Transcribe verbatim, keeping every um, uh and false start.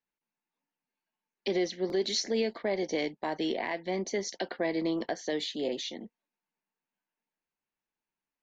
It is religiously accredited by the Adventist Accrediting Association.